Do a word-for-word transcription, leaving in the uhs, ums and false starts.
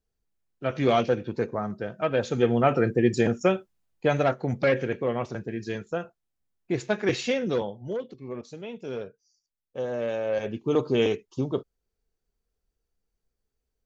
la più alta di tutte quante. Adesso abbiamo un'altra intelligenza che andrà a competere con la nostra intelligenza, che sta crescendo molto più velocemente eh, di quello che chiunque